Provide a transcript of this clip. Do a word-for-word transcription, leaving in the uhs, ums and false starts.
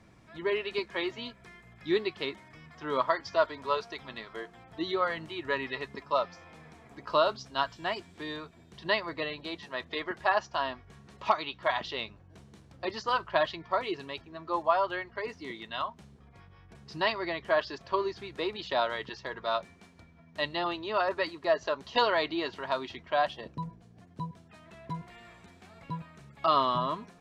You ready to get crazy? You indicate, through a heart-stopping glow stick maneuver, that you are indeed ready to hit the clubs. The clubs? Not tonight, boo. Tonight we're gonna engage in my favorite pastime, party crashing. I just love crashing parties and making them go wilder and crazier, you know? Tonight we're gonna crash this totally sweet baby shower I just heard about. And knowing you, I bet you've got some killer ideas for how we should crash it. Um...